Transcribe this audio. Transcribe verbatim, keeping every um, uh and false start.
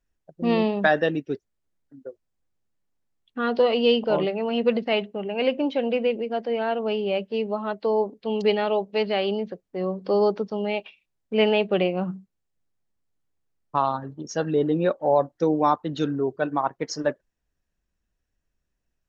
अपन हम्म। पैदल ही तो चल- हाँ तो यही कर और लेंगे, वहीं पे डिसाइड कर लेंगे। लेकिन चंडी देवी का तो यार वही है कि वहां तो तुम बिना रोप पे जा ही नहीं सकते हो, तो वो तो तुम्हें लेना ही पड़ेगा। हाँ ये सब ले लेंगे। और तो वहाँ पे जो लोकल मार्केट्स लग